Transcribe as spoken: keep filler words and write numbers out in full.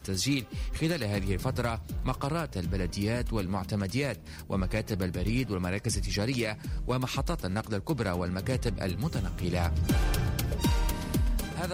تسجيل خلال هذه الفترة مقرات البلديات والمعتمديات ومكاتب البريد والمراكز التجارية ومحطات النقل الكبرى والمكاتب المتنقلة.